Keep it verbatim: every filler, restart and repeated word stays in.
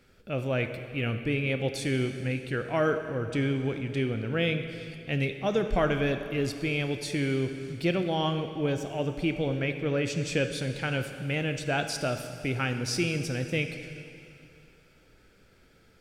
of like, you know, being able to make your art or do what you do in the ring. And the other part of it is being able to get along with all the people and make relationships and kind of manage that stuff behind the scenes. And I think